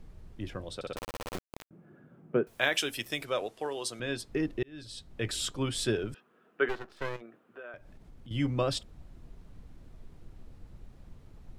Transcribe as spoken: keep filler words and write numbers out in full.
eternal system. But actually, if you think about what pluralism is, it is exclusive because it's saying that you must